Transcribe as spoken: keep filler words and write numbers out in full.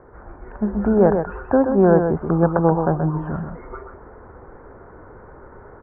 сбер что делать если я плохо вижу